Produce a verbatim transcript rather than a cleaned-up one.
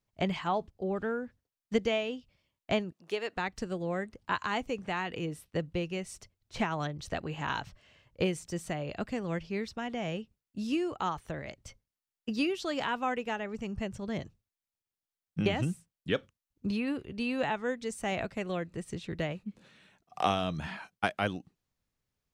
and help order the day and give it back to the Lord. I, I think that is the biggest challenge that we have, is to say, okay, Lord, here's my day. You author it. Usually I've already got everything penciled in. Mm-hmm. Yes? Yep. You, do you ever just say, okay, Lord, this is your day? Um, I, I,